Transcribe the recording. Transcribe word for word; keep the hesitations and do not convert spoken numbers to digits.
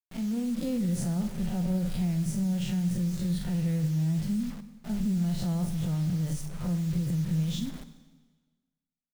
and maintained itself capable of carrying similar chances to its creditors in Warrington, of whom I shall also join the list according to his information.